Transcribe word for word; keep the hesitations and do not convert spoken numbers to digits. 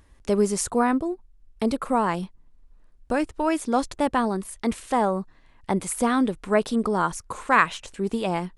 There was a scramble and a cry. Both boys lost their balance and fell, and the sound of breaking glass crashed through the air.